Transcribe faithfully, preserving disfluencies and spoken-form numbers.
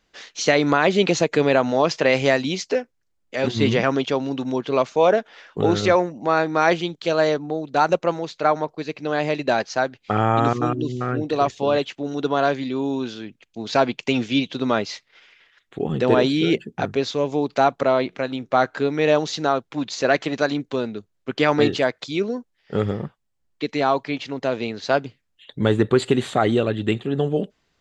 Se a imagem que essa câmera mostra é realista, é, ou seja, Uhum. realmente é o mundo morto lá fora, ou se é É. uma imagem que ela é moldada para mostrar uma coisa que não é a realidade, sabe? E no Ah, fundo, no fundo lá fora é interessante. tipo um mundo maravilhoso, tipo, sabe, que tem vida e tudo mais. Porra, Então aí interessante, a cara. pessoa voltar para para limpar a câmera é um sinal, putz, será que ele tá limpando? Porque realmente é Mas, aquilo, aham. porque tem algo que a gente não tá vendo, sabe? Mas depois que ele saía lá de dentro, ele não voltou.